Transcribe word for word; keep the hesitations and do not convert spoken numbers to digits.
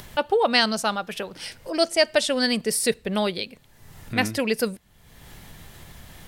på med en och samma person. Och låt säga att personen inte är supernojig. Mm. Mest troligt så